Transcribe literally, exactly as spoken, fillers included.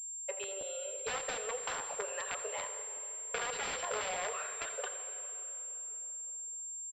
ปีนี้ย่อมเป็นต้องฝากคุณนะคะคุณแอมไม่ใช่ฉันแล้ว